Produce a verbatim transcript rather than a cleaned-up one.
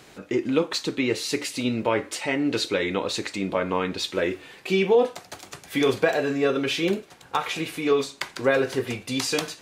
It looks to be a sixteen by ten display, not a sixteen by nine display. Keyboard feels better than the other machine, actually feels relatively decent.